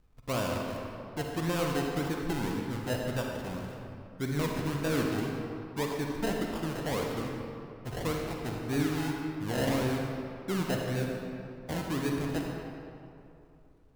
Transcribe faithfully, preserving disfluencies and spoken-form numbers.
Well, of the numbers for the performance of our production, the number variable was the perfect comparison of first of a very large, indefinite, unpredictable